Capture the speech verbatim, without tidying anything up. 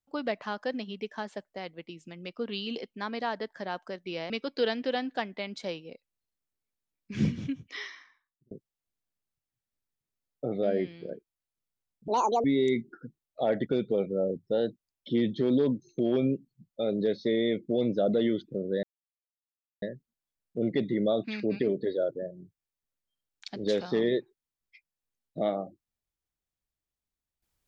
कोई बैठाकर नहीं दिखा सकता एडवर्टीजमेंट। मेरे को रील इतना मेरा आदत खराब कर दिया है, मेरे को तुरंत तुरंत कंटेंट चाहिए। राइट हम्म। राइट। मैं अभी भी एक आर्टिकल पढ़ रहा था कि जो लोग फोन जैसे फोन ज्यादा यूज कर रहे हैं उनके दिमाग हम्म छोटे हम्म, होते जा रहे हैं। अच्छा। जैसे हाँ,